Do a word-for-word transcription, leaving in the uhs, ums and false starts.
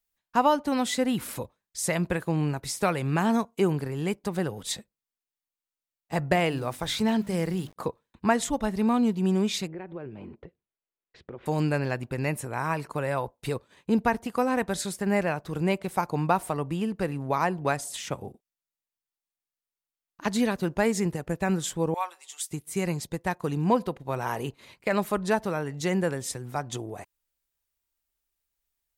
a volte uno sceriffo, sempre con una pistola in mano e un grilletto veloce. È bello, affascinante e ricco, ma il suo patrimonio diminuisce gradualmente. Sprofonda nella dipendenza da alcol e oppio, in particolare per sostenere la tournée che fa con Buffalo Bill per il Wild West Show. Ha girato il paese interpretando il suo ruolo di giustiziere in spettacoli molto popolari che hanno forgiato la leggenda del selvaggio West.